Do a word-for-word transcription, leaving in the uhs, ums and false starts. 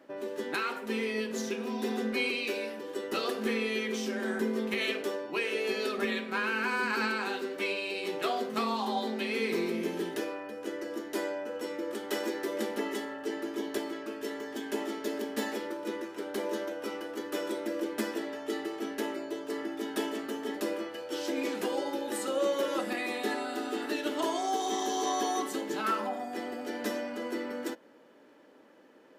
not meant to be. The picture can't well remind me. Don't call me. She holds a hand, it holds a town.